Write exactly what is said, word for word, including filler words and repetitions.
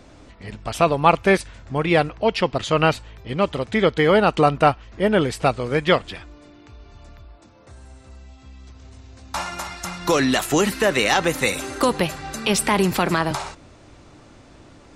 El pasado martes morían ocho personas en otro tiroteo en Atlanta, en el estado de Georgia. Con la fuerza de A B C. COPE. Estar informado.